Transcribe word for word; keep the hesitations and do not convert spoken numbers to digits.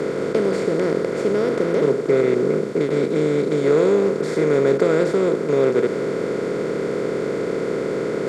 emocional, ¿sí me va a entender? Ok, y, y, y yo si me meto a eso me volveré